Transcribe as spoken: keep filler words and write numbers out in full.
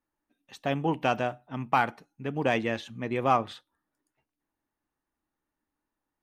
Està envoltada en part de muralles medievals.